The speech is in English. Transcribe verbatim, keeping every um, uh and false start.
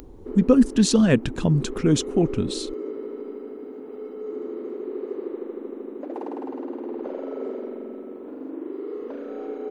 We both desired to come to close quarters.